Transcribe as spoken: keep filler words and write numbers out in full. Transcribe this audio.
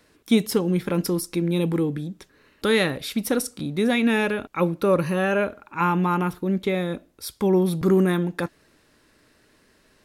Ti, co umí francouzsky, mě nebudou bít. To je švýcarský designér, autor her a má na kontě spolu s Brunem Kat-